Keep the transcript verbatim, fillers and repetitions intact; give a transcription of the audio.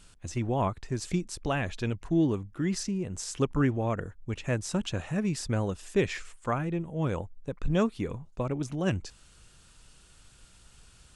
As he walked, his feet splashed in a pool of greasy and slippery water, which had such a heavy smell of fish fried in oil that Pinocchio thought it was Lent.